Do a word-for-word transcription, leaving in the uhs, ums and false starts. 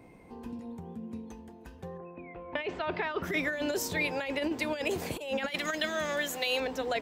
I saw Kyle Krieger in the street and I didn't do anything, and I didn't remember his name until like